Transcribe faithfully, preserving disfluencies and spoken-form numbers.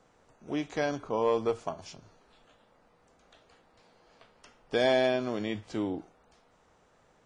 we can call the function. Then we need to